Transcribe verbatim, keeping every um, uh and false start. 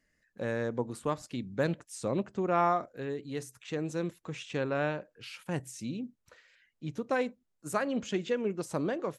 Bogusławskiej Bengtsson, która jest księdzem w kościele Szwecji. I tutaj, zanim przejdziemy już do samego